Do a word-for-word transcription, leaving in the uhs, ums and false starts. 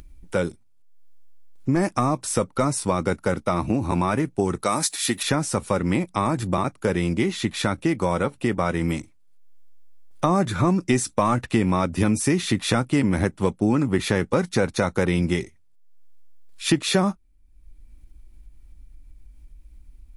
तल। मैं आप सबका स्वागत करता हूं हमारे पॉडकास्ट शिक्षा सफर में। आज बात करेंगे शिक्षा के गौरव के बारे में। आज हम इस पाठ के माध्यम से शिक्षा के महत्वपूर्ण विषय पर चर्चा करेंगे। शिक्षा